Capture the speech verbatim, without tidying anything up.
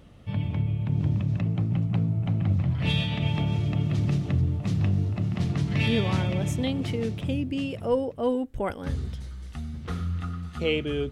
You are listening to K B O O Portland. K B O O